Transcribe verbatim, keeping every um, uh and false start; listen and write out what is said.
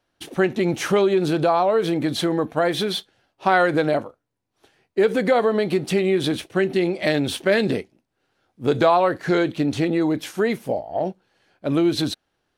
printing trillions of dollars and consumer prices higher than ever. If the government continues its printing and spending, the dollar could continue its free fall and lose its